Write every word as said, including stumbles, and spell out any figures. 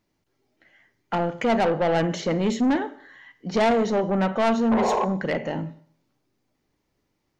El què del valencianisme ja és alguna cosa més concreta.